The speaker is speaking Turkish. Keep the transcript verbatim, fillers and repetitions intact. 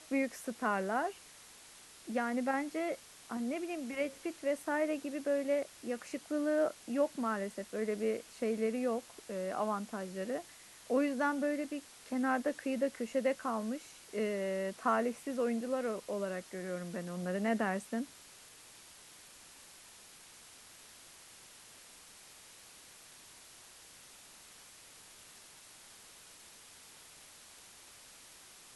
büyük starlar. Yani bence ah, ne bileyim Brad Pitt vesaire gibi böyle yakışıklılığı yok maalesef. Öyle bir şeyleri yok, e, avantajları. O yüzden böyle bir kenarda kıyıda köşede kalmış e, talihsiz oyuncular o- olarak görüyorum ben onları. Ne dersin?